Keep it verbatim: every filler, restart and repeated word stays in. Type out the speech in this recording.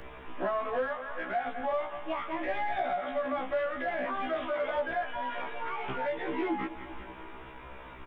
Around the world? In basketball? Yeah. Yeah, that's one of my favorite games. You know something about that? Thank you.